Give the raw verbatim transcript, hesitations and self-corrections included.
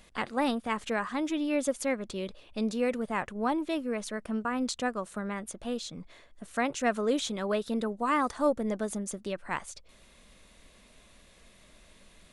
at length after a hundred years of servitude, endured without one vigorous or combined struggle for emancipation, the French Revolution awakened a wild hope in the bosoms of the oppressed.